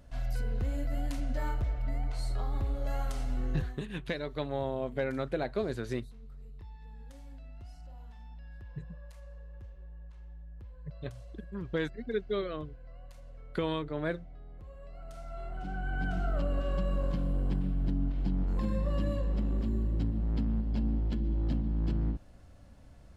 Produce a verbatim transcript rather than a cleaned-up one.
Pero como, pero no te la comes, ¿o sí? Pues sí, pero es como, como comer.